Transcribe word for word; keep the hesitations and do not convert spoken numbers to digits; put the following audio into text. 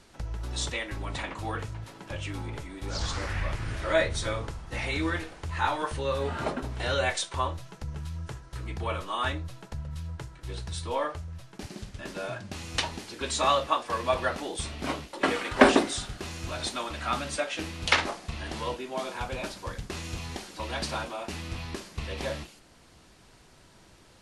the standard one ten chord that you, if you do have a standard pump. Alright, so the Hayward PowerFlow L X pump can be bought online. You can visit the store. And uh, it's a good solid pump for above ground pools. If you have any questions, let us know in the comment section, and we'll be more than happy to answer for you. Until next time, uh, take care.